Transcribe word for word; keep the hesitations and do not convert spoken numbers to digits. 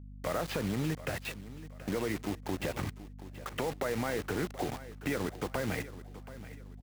Пора самим летать, говорит утят. Кто поймает рыбку, первый, кто поймает,